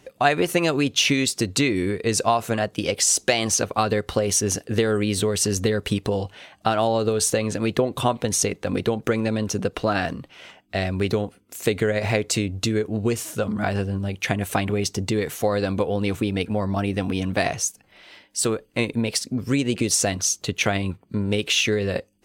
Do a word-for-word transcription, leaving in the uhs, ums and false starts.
everything that we choose to do is often at the expense of other places, their resources, their people, and all of those things. And we don't compensate them. We don't bring them into the plan. And we don't figure out how to do it with them rather than like trying to find ways to do it for them, but only if we make more money than we invest. So it makes really good sense to try and make sure that